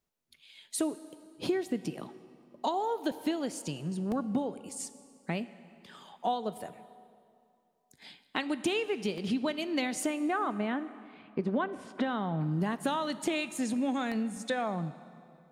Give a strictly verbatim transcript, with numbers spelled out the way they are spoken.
So here's the deal. All of the Philistines were bullies, right? All of them. And what David did, he went in there saying, no, man, it's one stone. That's all it takes is one stone.